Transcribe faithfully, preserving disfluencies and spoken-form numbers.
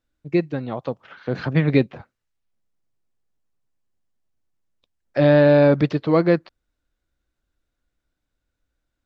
جدا يعتبر خفيف جدا. آه بتتواجد